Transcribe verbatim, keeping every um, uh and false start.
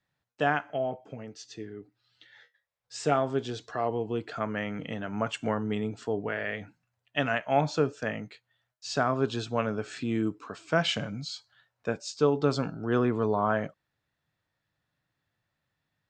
that all points to salvage is probably coming in a much more meaningful way. And I also think salvage is one of the few professions that still doesn't really rely